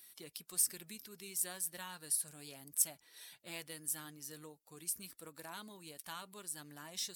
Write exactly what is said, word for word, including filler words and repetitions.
ki poskrbi tudi za zdrave sorojence. Eden zanj zelo koristnih programov je tabor za mlajše